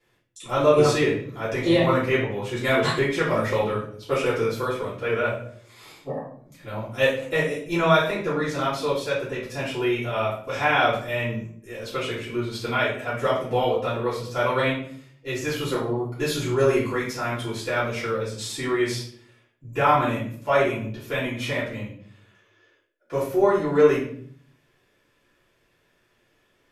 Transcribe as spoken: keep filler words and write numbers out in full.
I'd love to Yep. see it. I think she's Yeah. more than capable. She's gonna have a big chip on her shoulder, especially after this first run, I'll tell you that. Yeah. You know, I, I, you know, I think the reason I'm so upset that they potentially uh, have, and especially if she loses tonight, have dropped the ball with Thunder Rosa's title reign, is this was a this was really a great time to establish her as a serious, dominant, fighting, defending champion. Before you really